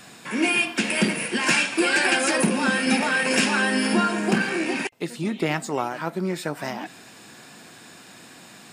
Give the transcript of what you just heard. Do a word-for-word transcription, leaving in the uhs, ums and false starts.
If you dance a lot, how come you're so fat?